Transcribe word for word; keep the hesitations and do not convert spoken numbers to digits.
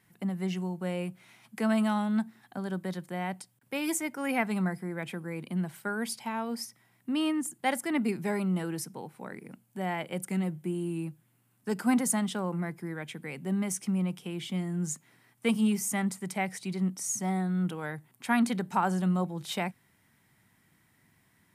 in a visual way going on, a little bit of that. Basically, having a Mercury retrograde in the first house means that it's going to be very noticeable for you, that it's going to be the quintessential Mercury retrograde, the miscommunications, thinking you sent the text you didn't send, or trying to deposit a mobile check.